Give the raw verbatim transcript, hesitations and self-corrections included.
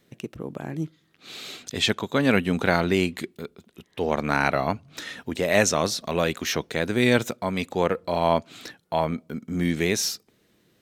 kipróbálni. És akkor kanyarodjunk rá a légtornára. Ugye ez az, a laikusok kedvéért, amikor a, a művész